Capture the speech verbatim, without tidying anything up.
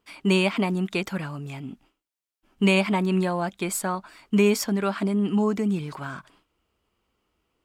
내 하나님께 돌아오면 내 하나님 여호와께서 내 손으로 하는 모든 일과